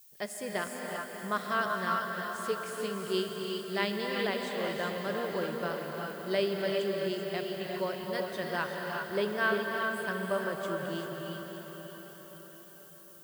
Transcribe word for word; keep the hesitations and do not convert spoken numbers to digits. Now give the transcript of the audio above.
ꯑꯁꯤꯗ ꯃꯍꯥꯛꯅ ꯁꯤꯈꯁꯤꯡꯒꯤ ꯂꯥꯏꯅꯤꯡ ꯂꯥꯏꯁꯣꯜꯗ ꯃꯔꯨꯑꯣꯏꯕ ꯂꯩ ꯃꯆꯨꯒꯤ ꯑꯦꯄ꯭ꯔꯤꯀꯣꯠ ꯅꯠꯇ꯭ꯔꯒ ꯂꯩꯉꯥꯝ ꯁꯪꯕ ꯃꯆꯨꯒꯤ